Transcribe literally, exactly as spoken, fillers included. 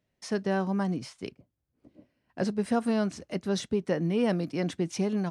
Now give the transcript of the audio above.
der Romanistik. Also bevor wir uns etwas später näher mit ihren speziellen